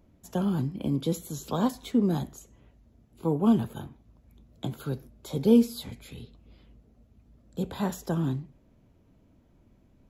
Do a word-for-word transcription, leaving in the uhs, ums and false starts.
on in just this last two months for one of them. And for today's surgery, it passed on